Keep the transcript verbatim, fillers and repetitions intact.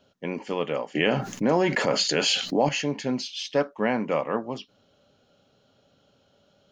In Philadelphia, Nellie Custis, Washington's step-granddaughter, was